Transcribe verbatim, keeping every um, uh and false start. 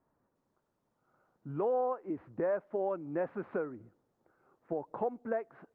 Law is therefore necessary for complex